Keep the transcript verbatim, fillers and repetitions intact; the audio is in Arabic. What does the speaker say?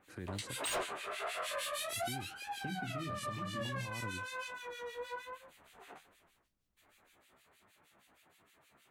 فريلانسر كتير كتير كتير عربي.